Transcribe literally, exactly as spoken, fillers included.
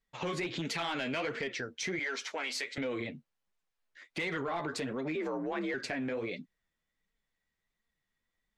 Jose Quintana, another pitcher, two years, twenty-six million dollars. David Robertson, reliever, one year, ten million dollars.